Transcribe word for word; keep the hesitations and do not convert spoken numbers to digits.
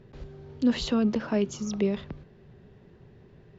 ну все отдыхайте сбер